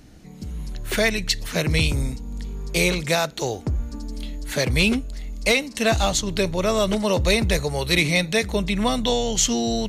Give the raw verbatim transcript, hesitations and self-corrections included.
Félix Fermín, el Gato. Fermín entra a su temporada número veinte como dirigente, continuando su